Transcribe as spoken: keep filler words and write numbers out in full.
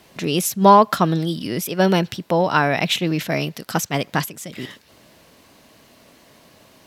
surgeries more commonly used, even when people are actually referring to cosmetic plastic surgery?